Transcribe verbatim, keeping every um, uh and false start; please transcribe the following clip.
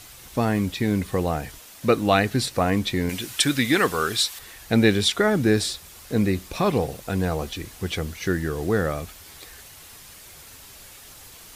fine-tuned for life. But life is fine-tuned to the universe, and they describe this in the puddle analogy, which I'm sure you're aware of.